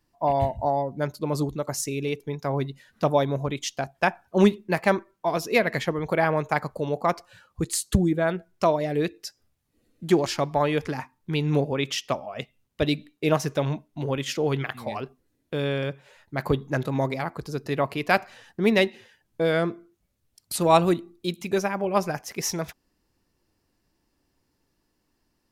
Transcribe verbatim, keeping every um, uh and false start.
a, a, nem tudom, az útnak a szélét, mint ahogy tavaly Mohoric tette. Amúgy nekem az érdekesebb, amikor elmondták a komokat, hogy Stuyven tavaly előtt gyorsabban jött le, mint Mohoric tavaly. Pedig én azt hittem Mohoricról, hogy meghal. Ö, meg hogy nem tudom, magára kötözött egy rakétát. De mindegy. Ö, szóval, hogy itt igazából az látszik, és szerintem